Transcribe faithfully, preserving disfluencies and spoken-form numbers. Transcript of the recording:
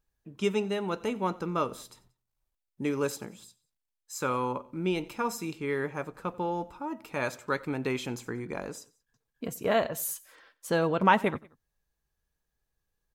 giving them what they want the most, new listeners. So me and Kelsey here have a couple podcast recommendations for you guys. Yes, yes. So one of my favorite